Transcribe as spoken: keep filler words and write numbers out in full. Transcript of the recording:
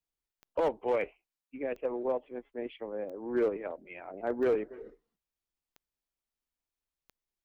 Oh, boy. You guys have a wealth of information over there that really helped me out. I really appreciate it.